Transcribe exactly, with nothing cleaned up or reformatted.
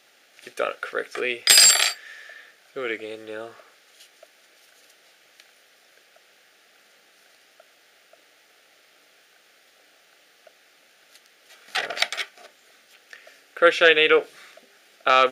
you've done it correctly. Do it again now. Right. Crochet needle. Uh,